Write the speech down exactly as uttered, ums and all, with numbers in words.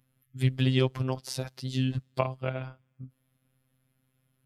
vi blir på något sätt djupare